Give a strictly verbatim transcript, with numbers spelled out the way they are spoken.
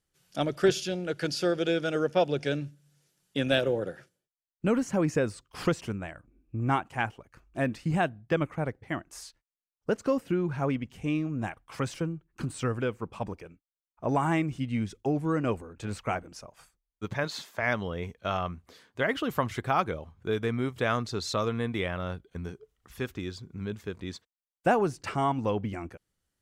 I'm a Christian, a conservative, and a Republican in that order. Notice how he says Christian there, not Catholic. And he had Democratic parents. Let's go through how he became that Christian, conservative Republican, a line he'd use over and over to describe himself. The Pence family, um, they're actually from Chicago. They, they moved down to southern Indiana in the fifties, in the mid-fifties. That was Tom LoBianco.